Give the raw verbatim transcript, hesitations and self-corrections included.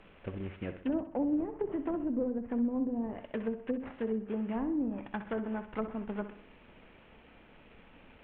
то в них нет. Ну, у меня, кстати, тоже было как-то много зацикленных с деньгами, особенно в прошлом позапрошлом